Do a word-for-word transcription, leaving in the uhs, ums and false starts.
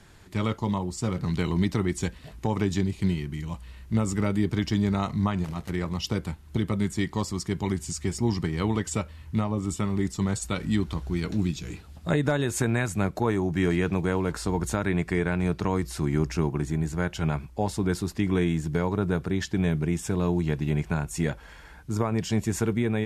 Telekoma u severnom delu Mitrovice povređenih nije bilo. Na zgradi je pričinjena manja materijalna šteta. Pripadnici Kosovske policijske službe i Euleksa nalaze se na licu mesta i u toku je uviđaj. A i dalje se ne zna ko je ubio jednog Euleksovog carinika i ranio trojicu juče u blizini Zvečana. Osude su stigle iz Beograda, Prištine, Brisela, Ujedinjenih nacija. Zvaničnici Srbije na